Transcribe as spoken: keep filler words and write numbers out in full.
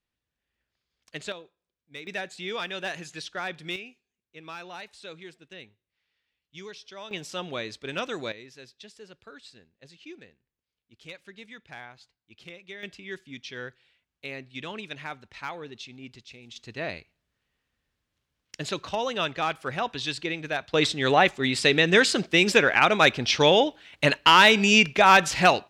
And so maybe that's you. I know that has described me in my life. So here's the thing. You are strong in some ways, but in other ways, as just as a person, as a human, you can't forgive your past, you can't guarantee your future, and you don't even have the power that you need to change today. And so calling on God for help is just getting to that place in your life where you say, man, there's some things that are out of my control, and I need God's help.